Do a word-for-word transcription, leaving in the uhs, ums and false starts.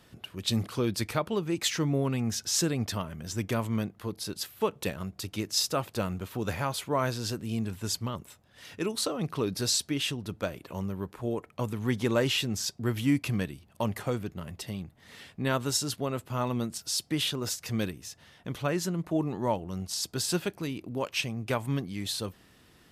which includes a couple of extra mornings sitting time as the government puts its foot down to get stuff done before the House rises at the end of this month. It also includes a special debate on the report of the Regulations Review Committee on COVID nineteen. Now, this is one of Parliament's specialist committees and plays an important role in specifically watching government use of